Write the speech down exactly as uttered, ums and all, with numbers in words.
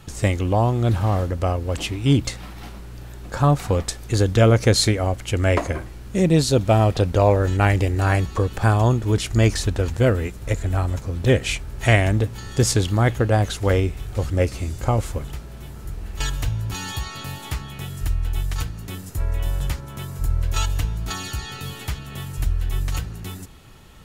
Think long and hard about what you eat. Cowfoot is a delicacy of Jamaica. It is about a dollar ninety-nine per pound, which makes it a very economical dish. And this is Microdac's way of making cowfoot.